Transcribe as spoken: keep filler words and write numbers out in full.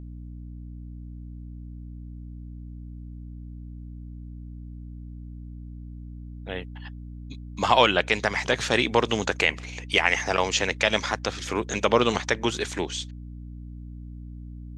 أيوة. ما هقول لك، انت محتاج فريق برضو متكامل. يعني احنا لو مش هنتكلم حتى في الفلوس، انت برضو محتاج جزء فلوس.